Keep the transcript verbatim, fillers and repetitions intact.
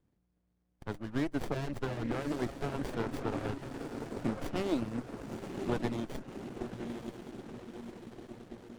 As we read the Psalms, there are normally psalm sets that are contained within each